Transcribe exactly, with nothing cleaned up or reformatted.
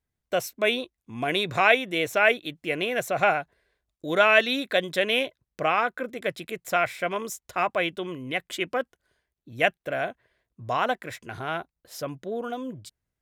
तस्मै मणिभाईदेसाई इत्यनेन सह उरालीकञ्चने प्राकृतिकचिकित्साश्रमं स्थापयितुं न्यक्षिपत्, यत्र बालकृष्णः सम्पूर्णं